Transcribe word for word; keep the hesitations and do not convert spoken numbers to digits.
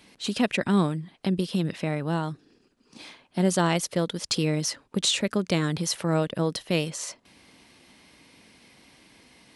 She kept her own, and became it very well. And his eyes filled with tears, which trickled down his furrowed old face.